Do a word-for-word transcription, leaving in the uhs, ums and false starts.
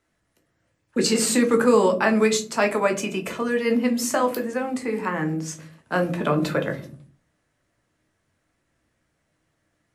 which is super cool, and which Taika Waititi coloured in himself with his own two hands and put on Twitter.